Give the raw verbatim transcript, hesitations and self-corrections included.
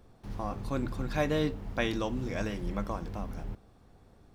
อ๋อคนคนไข้ได้ไปล้มหรืออะไรอย่างนี้มาก่อนหรือเปล่าครับ